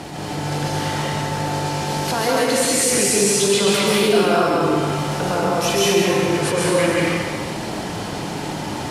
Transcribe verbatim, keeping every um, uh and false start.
Five to six species which are really um, about three hundred to four hundred.